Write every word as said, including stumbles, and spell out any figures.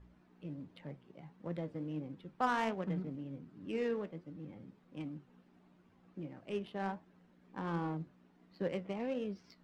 in Turkey? What does it mean in Dubai? What does mm-hmm. it mean in the E U? What does it mean in, in you know, Asia? Um, so it varies